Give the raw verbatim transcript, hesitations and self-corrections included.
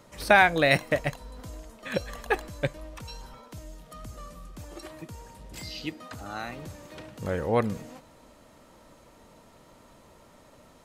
สร้างแหละชิปหายไลออน